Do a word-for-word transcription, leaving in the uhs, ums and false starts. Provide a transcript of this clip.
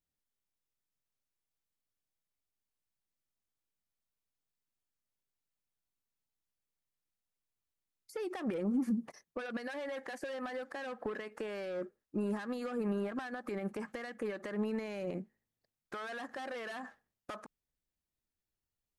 Sí, también. Por lo menos en el caso de Mario Kart ocurre que mis amigos y mi hermano tienen que esperar que yo termine todas las carreras para